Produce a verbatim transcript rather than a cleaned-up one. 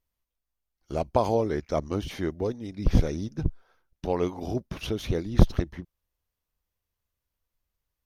La parole est à Monsieur Boinili Saïd, pour le groupe socialiste républicain.